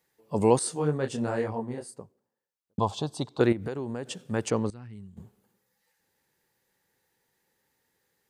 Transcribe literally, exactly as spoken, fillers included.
vlož svoj meč na jeho miesto. Bo všetci, ktorí berú meč, mečom zahynú.